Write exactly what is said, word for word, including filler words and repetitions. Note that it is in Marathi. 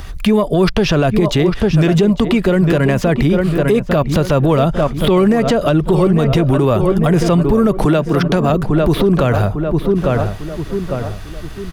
किंवा ओष्ठशलाकेचे निर्जंतुकीकरण करण्यासाठी एक कापसाचा बोळा चोळण्याच्या अल्कोहोल मध्ये बुडवा आणि संपूर्ण खुला पृष्ठभाग पुसून काढा.